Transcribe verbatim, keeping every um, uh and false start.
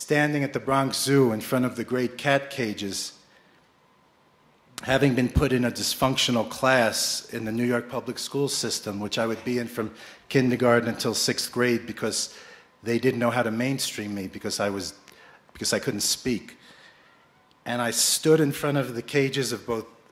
standing at the Bronx Zoo in front of the great cat cages, having been put in a dysfunctional class in the New York public school system, which I would be in from kindergarten until sixth grade because they didn't know how to mainstream me because I was, because I couldn't speak. And I stood in front of the cages of both